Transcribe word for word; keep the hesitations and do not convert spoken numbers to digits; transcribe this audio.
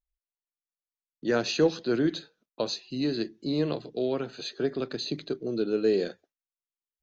Hja sjocht derút as hie se ien of oare ferskriklik sykte ûnder de lea.